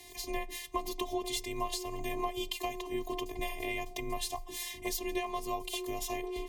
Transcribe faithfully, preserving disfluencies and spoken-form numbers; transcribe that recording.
ですね、まあ、ずっと放置していましたので、まあ、いい機会ということでね、えー、やってみました。えー、それではまずはお聞きください。